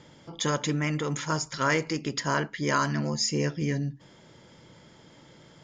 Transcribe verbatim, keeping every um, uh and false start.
Das Sortiment umfasst drei Digital-Piano-Serien.